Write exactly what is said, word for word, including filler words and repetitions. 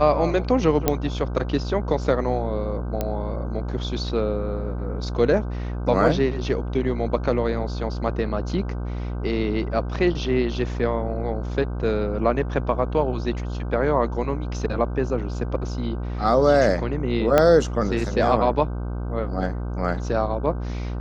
Ah, en même temps, je rebondis sur ta question concernant euh, mon, euh, mon cursus euh, scolaire. Bah, moi, Ouais. j'ai, j'ai obtenu mon baccalauréat en sciences mathématiques et après, j'ai, j'ai fait en, en fait euh, l'année préparatoire aux études supérieures agronomiques. C'est à l'APESA, je ne sais pas si, Ah si tu ouais. connais, mais Ouais, je connais c'est, très c'est bien, à ouais. Rabat. Ouais, ouais, Ouais, ouais. c'est à Rabat.